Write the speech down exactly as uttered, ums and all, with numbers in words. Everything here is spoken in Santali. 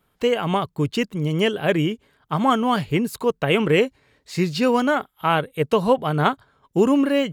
ᱛᱮ ᱟᱢᱟᱜ ᱠᱩᱪᱤᱛ ᱧᱮᱧᱮᱞ ᱟᱹᱨᱤ ᱟᱢᱟᱜ ᱱᱚᱶᱟ ᱦᱤᱸᱥ ᱠᱚ ᱛᱟᱭᱚᱢ ᱨᱮ ᱥᱤᱨᱡᱟᱹᱣᱟᱱᱟᱜ ᱟᱨ ᱮᱛᱚᱦᱚᱵ ᱟᱱᱟᱜ ᱩᱨᱩᱢ ᱨᱮ